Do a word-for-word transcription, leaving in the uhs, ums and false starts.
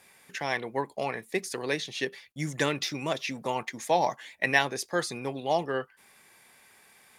trying to work on and fix the relationship, you've done too much, you've gone too far. And now this person no longer